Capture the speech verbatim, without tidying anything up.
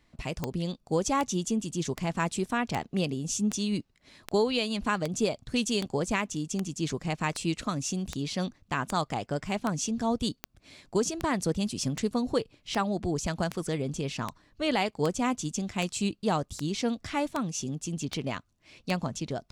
排头兵，国家级经济技术开发区发展面临新机遇。国务院印发文件，推进国家级经济技术开发区创新提升，打造改革开放新高地。国新办昨天举行吹风会，商务部相关负责人介绍，未来国家级经开区要提升开放型经济质量。央广记者